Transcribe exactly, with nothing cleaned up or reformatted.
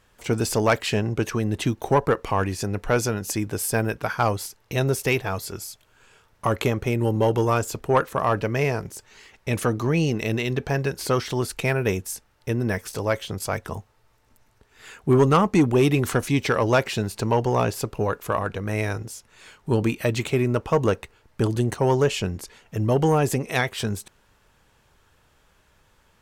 After this election between the two corporate parties in the presidency, the Senate, the House, and the state houses, our campaign will mobilize support for our demands and for green and independent socialist candidates in the next election cycle. We will not be waiting for future elections to mobilize support for our demands. We will be educating the public, building coalitions, and mobilizing actions